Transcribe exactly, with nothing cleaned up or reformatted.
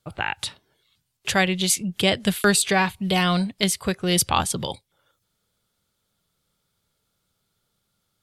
about that. Try to just get the first draft down as quickly as possible.